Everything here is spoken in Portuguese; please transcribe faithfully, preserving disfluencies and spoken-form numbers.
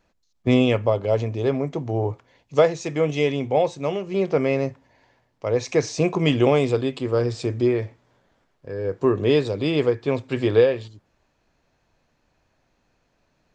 Sim, a bagagem dele é muito boa. Vai receber um dinheirinho bom, senão não vinha também, né? Parece que é cinco milhões ali que vai receber é, por mês ali, vai ter uns privilégios.